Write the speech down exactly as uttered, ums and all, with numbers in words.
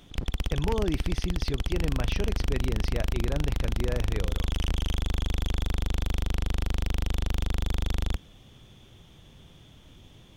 En modo difícil se obtiene mayor experiencia y grandes cantidades de oro.